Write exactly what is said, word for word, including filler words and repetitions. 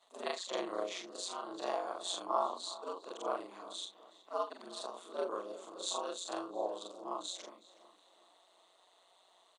The next generation, the son and heir of Sir Miles, built the dwelling house, helping himself liberally from the solid stone walls of the monastery.